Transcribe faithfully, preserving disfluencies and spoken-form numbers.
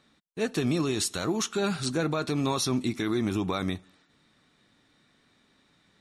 Эта милая старушка с горбатым носом и кривыми зубами